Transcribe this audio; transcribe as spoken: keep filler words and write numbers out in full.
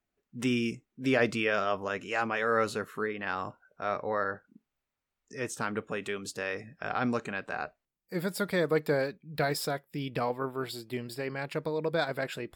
the the idea of like, yeah, my Uros are free now, uh, or it's time to play Doomsday. Uh, I'm looking at that. If it's okay, I'd like to dissect the Delver versus Doomsday matchup a little bit. I've actually